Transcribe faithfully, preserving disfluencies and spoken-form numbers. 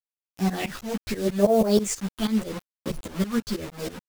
and I hope you're in no way suspended with the liberty of me